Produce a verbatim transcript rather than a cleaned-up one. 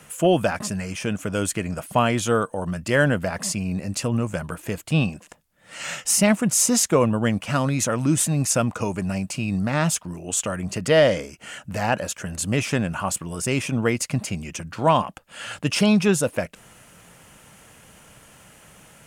full vaccination for those getting the Pfizer or Moderna vaccine until November fifteenth. San Francisco and Marin counties are loosening some covid nineteen mask rules starting today. That as transmission and hospitalization rates continue to drop. The changes affect